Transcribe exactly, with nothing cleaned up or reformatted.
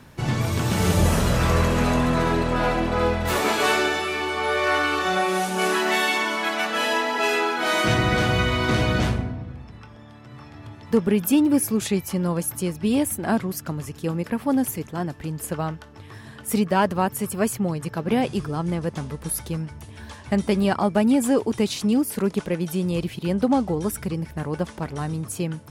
Добрый день, вы слушаете новости эс би эс на русском языке. У микрофона Светлана Принцева. Среда, двадцать восьмое декабря, и главное в этом выпуске. Энтони Албанезе уточнил сроки проведения референдума «Голос коренных народов» в парламенте.